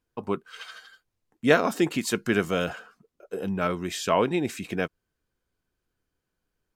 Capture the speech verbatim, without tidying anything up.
But yeah, I think it's a bit of a, a no-risk signing if you can have.